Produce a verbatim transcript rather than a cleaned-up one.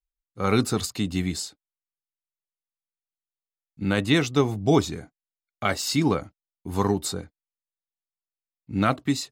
Рыцарский девиз. Надежда в Бозе, а сила в руце. Надпись